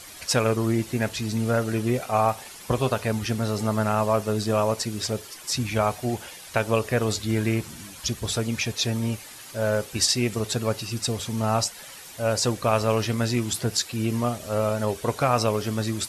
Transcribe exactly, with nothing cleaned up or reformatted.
akcelerují ty nepříznivé vlivy a proto také můžeme zaznamenávat ve vzdělávacích výsledcích žáků tak velké rozdíly. Při posledním šetření P I S A v roce dva tisíce osmnáct se ukázalo, že mezi ústeckým, nebo prokázalo, že mezi